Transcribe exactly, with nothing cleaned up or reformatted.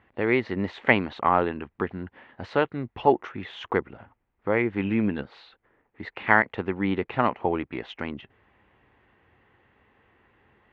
There is in this famous island of Britain a certain paltry scribbler, very voluminous, whose character the reader cannot wholly be a stranger.